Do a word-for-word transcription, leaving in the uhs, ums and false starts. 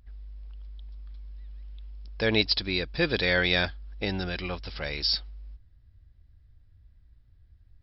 there needs to be a pivot area in the middle of the phrase.